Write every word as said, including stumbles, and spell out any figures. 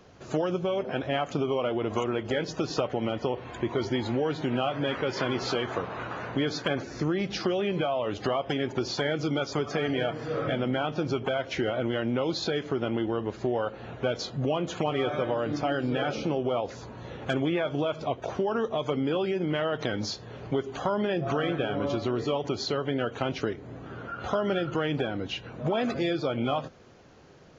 for the vote, and after the vote I would have voted against the supplemental because these wars do not make us any safer. We have spent three trillion dollars dropping into the sands of Mesopotamia and the mountains of Bactria, and we are no safer than we were before. That's one twentieth of our entire national wealth. And we have left a quarter of a million Americans with permanent brain damage as a result of serving their country. Permanent brain damage. When is enough